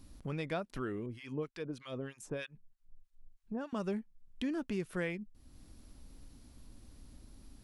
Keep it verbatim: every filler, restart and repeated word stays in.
When they got through, he looked at his mother and said, "Now, mother, do not be afraid.